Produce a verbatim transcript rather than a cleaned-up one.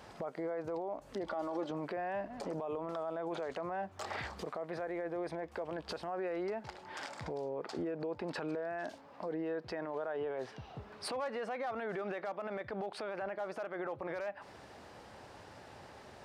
बाकी गाइस देखो ये कानों के झुमके हैं, ये बालों में लगाने का कुछ आइटम है और काफ़ी सारी गाइस देखो इसमें अपने चश्मा भी आई है और ये दो तीन छल्ले हैं और ये चेन वगैरह आई है गाइस। सो गाइस जैसा कि आपने वीडियो में देखा अपन ने मेकअप बॉक्स का खजाना काफ़ी सारे पैकेट ओपन करे।